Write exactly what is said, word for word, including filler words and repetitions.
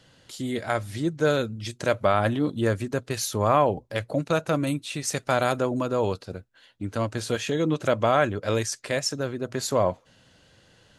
que a vida de trabalho e a vida pessoal é completamente separada uma da outra. Então a pessoa chega no trabalho, ela esquece da vida pessoal.